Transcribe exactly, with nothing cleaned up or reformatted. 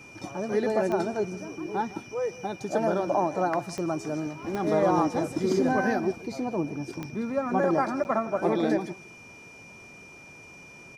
हामी पहिले पठाइदिनु न कहिले हा हा ठीक छ भएर अ तपाईँ अफिसियल मान्छे जानु न हैन भएर पठाइहाल्नु कृषिमा त हुँदैन यसको बिबिएन भन्दा काठमाडौँ पठाउनु पर्छ